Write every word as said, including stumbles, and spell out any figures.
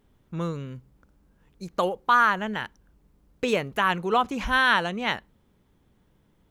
มึงอีโต๊ะป้านั่นน่ะเปลี่ยนจานกูรอบที่ห้าแล้วเนี่ย